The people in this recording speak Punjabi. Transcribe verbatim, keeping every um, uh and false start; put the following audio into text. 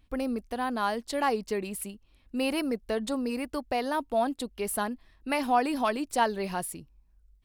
ਆਪਣੇ ਮਿੱਤਰਾਂ ਨਾਲ ਚੜ੍ਹਾਈ ਚੜ੍ਹੀ ਸੀ, ਮੇਰੇ ਮਿੱਤਰ ਜੋ ਮੇਰੇ ਤੋਂ ਪਹਿਲਾਂ ਪਹੁੰਚ ਚੁੱਕੇ ਸਨ, ਮੈਂ ਹੌਲੀ ਹੌਲੀ ਚੱਲ ਰਿਹਾ ਸੀ.